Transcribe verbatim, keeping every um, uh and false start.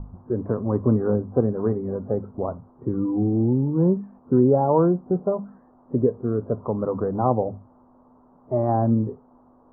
in term, like when you're sitting there reading it, it takes, what, two-ish, three hours or so to get through a typical middle grade novel. And